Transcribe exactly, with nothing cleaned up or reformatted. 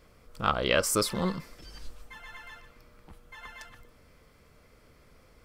Ah, yes, this one.